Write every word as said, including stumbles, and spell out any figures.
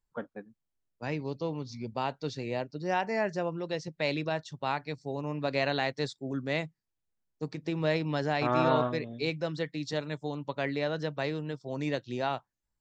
करते थे। भाई वो तो मुझे बात तो सही है यार। तुझे याद है यार जब हम लोग ऐसे पहली बार छुपा के फोन वोन वगैरह लाए थे स्कूल में, तो कितनी भाई मजा आई थी। और फिर हाँ एकदम से टीचर ने फोन पकड़ लिया था जब भाई उन्होंने फोन ही रख लिया।